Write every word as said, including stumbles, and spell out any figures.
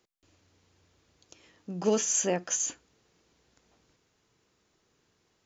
го секс